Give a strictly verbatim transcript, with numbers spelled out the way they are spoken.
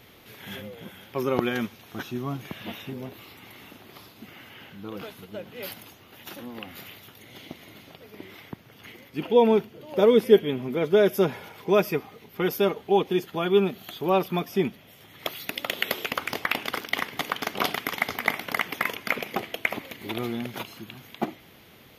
Поздравляем. Спасибо. Спасибо. Давай. Дипломы второй степени награждается в классе ФСР О три с половиной Шварц Максим. Поздравляем. Спасибо.